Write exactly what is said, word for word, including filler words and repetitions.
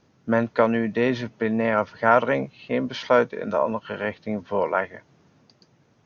Men kan nu deze plenaire vergadering geen besluiten in de andere richting voorleggen.